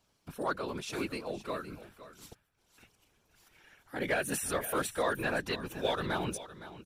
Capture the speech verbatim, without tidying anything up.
Before I go, let me show you the old garden. Alrighty guys, this is our first garden that I did with watermelons.